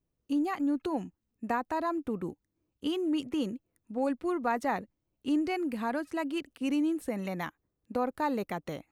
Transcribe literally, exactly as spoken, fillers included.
ᱤᱧᱟᱜ ᱧᱩᱛᱩᱢ ᱫᱟᱛᱟᱨᱟᱢ ᱴᱩᱰᱩ᱾ ᱤᱧ ᱢᱤᱫ ᱫᱤᱱ ᱵᱳᱞᱯᱩᱨ ᱵᱟᱡᱟᱨ ᱤᱧᱨᱮᱱ ᱜᱷᱟᱨᱚᱸᱡᱽ ᱞᱟᱹᱜᱤᱫ ᱠᱤᱨᱤᱧᱤᱧ ᱥᱮᱱ ᱞᱮᱱᱟ, ᱫᱚᱨᱠᱟᱨ ᱞᱮᱠᱟᱛᱮ᱾